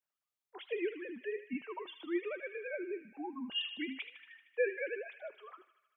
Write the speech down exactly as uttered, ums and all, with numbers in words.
Posteriormente hizo construir la catedral de Kursk, cerca de la estatua.